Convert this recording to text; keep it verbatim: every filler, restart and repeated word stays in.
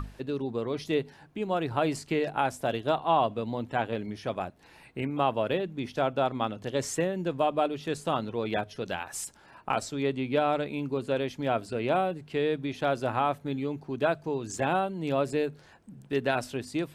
رو به رشد بیماری هایی است که از طریق آب منتقل می شود. این موارد بیشتر در مناطق سند و بلوچستان رؤیت شده است. از سوی دیگر این گزارش می‌افزاید که بیش از هفت میلیون کودک و زن نیاز به دسترسی